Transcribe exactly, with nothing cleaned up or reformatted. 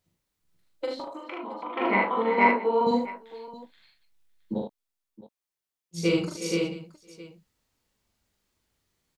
뭐, 뭐, 그치, 그치.